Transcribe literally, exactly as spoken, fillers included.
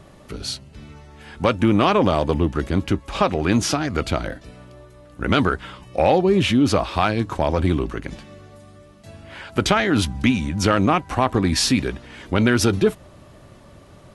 surface. But do not allow the lubricant to puddle inside the tire. Remember, always use a high-quality lubricant. The tire's beads are not properly seated when there's a difference